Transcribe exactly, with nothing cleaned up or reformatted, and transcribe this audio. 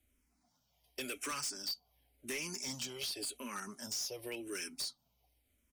In the process, Dane injures his arm and several ribs.